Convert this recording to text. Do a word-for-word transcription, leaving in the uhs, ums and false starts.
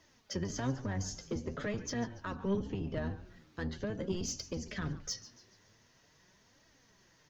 To the southwest is the crater Abulfeda, and further east is Kant.